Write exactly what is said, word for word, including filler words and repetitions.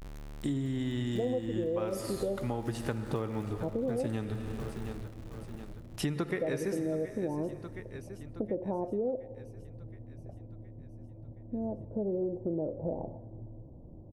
Y vas como visitando todo el mundo, enseñando, enseñando, enseñando. Siento que ese es, siento que ese, siento que ese, siento que ese, siento que ese, siento que ese, siento que ese. Put it into Notepad.